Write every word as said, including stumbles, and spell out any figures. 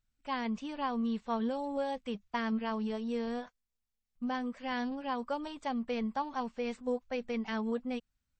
การที่เรามี ฟอลโลเวอร์ ติดตามเราเยอะๆบางครั้งเราก็ไม่จำเป็นต้องเอา เฟซบุ๊ก ไปเป็นอาวุธใน